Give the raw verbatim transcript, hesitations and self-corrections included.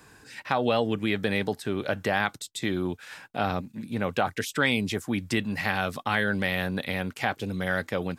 How well would we have been able to adapt to, um, you know, Doctor Strange if we didn't have Iron Man and Captain America when